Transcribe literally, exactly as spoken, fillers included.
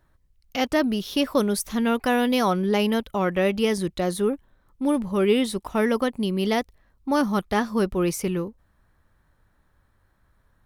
এটা বিশেষ অনুষ্ঠানৰ কাৰণে অনলাইনত অৰ্ডাৰ দিয়া জোতাযোৰ মোৰ ভৰিৰ জোখৰ লগত নিমিলাত মই হতাশ হৈ পৰিছিলোঁ।